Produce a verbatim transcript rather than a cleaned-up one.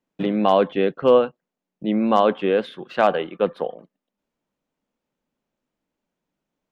鳞毛蕨科鳞毛蕨属下的一个种。